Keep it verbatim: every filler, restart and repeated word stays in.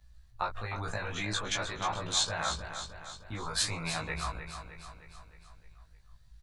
I played with energies which I did not understand. You have seen the ending.